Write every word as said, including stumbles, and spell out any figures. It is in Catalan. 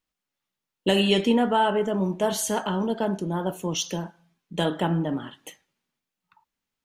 La guillotina va haver de muntar-se a una cantonada fosca del Camp de Mart.